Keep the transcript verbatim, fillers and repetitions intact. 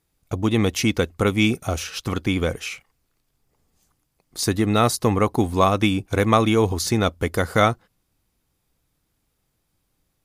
a budeme čítať prvý až štvrtý verš. V sedemnástom roku vlády Remaliovho syna Pekacha